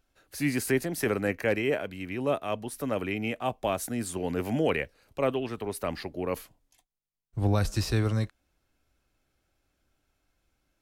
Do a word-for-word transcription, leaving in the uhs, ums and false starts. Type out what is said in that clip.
В связи с этим Северная Корея объявила об установлении опасной зоны в море, продолжит Рустам Шукуров. Власти Северной